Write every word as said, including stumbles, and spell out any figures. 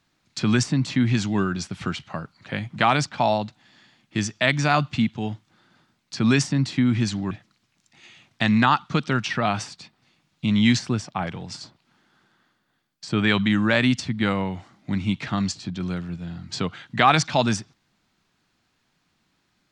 to listen to his word is the first part, okay? God has called his exiled people to listen to his word and not put their trust in useless idols, so they'll be ready to go when he comes to deliver them. So God has called his